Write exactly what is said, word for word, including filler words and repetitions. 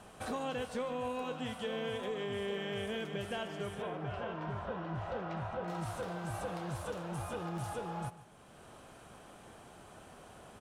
کار تو دیگه به دست و پا